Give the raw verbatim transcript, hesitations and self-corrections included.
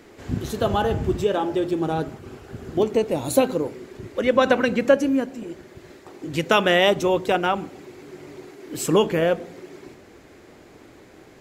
इसी तो हमारे पूज्य रामदेव जी महाराज बोलते थे हंसा करो, और ये बात अपने गीता जी में आती है। गीता में जो क्या नाम श्लोक है